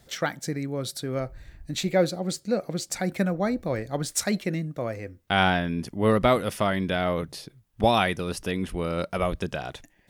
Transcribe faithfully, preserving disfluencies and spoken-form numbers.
attracted he was to her. And she goes, I was, look, I was taken away by it. I was taken in by him. And we're about to find out why those things were about the dad.